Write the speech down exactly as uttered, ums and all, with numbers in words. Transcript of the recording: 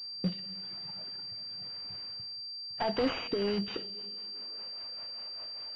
At this stage,